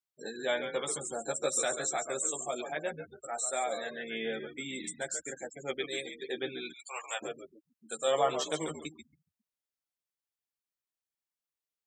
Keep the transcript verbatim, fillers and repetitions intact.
يعني انت مثلا هتفطر الساعه تسعة كده الصبح ولا حاجه، على الساعه يعني في سناكس كده خفيفه بين ايه بين الفطار والغدا. انت طبعا مش هتاكل كتير.